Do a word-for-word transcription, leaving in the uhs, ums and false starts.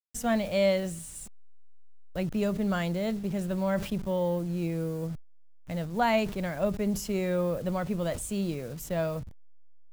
This one is like be open-minded, because the more people you kind of like and are open to, the more people that see you. So